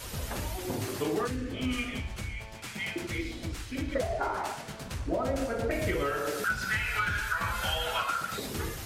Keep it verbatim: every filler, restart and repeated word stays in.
The word E is a specific type, one in particular distinguished from all others.